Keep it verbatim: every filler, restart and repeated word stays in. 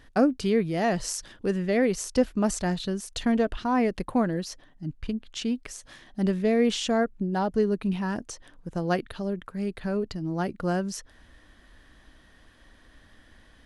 Oh dear, yes, with very stiff moustaches turned up high at the corners, and pink cheeks, and a very sharp, knobbly-looking hat, with a light-colored grey coat and light gloves.